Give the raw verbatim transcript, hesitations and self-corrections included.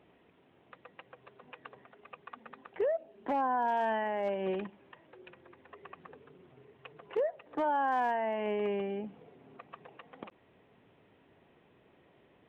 Goodbye. Goodbye.